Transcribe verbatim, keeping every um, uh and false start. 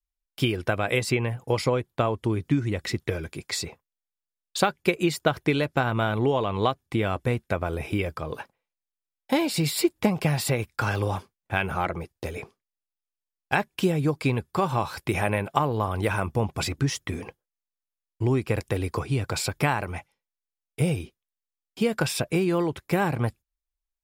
Kiiltävä esine osoittautui tyhjäksi tölkiksi. Sakke istahti lepäämään luolan lattiaa peittävälle hiekalle. Ei siis sittenkään seikkailua, hän harmitteli. Äkkiä jokin kahahti hänen allaan ja hän pomppasi pystyyn. Luikerteliko hiekassa käärme? Ei. Hiekassa ei ollut käärmettä.